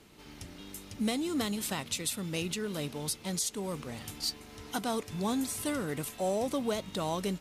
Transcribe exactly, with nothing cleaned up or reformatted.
Menu manufactures for major labels and store brands. About one-third of all the wet dog and